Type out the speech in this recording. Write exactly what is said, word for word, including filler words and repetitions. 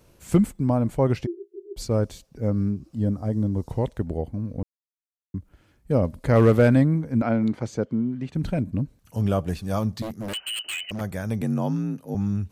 fünften Mal im Folge steht die Website ähm, ihren eigenen Rekord gebrochen. Und ja, Caravanning in allen Facetten liegt im Trend, ne? Unglaublich, ja. Und die immer gerne genommen, um